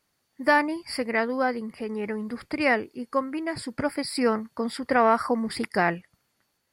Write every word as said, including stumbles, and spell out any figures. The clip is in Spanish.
Danny se gradúa de ingeniero industrial y combina su profesión con su trabajo musical.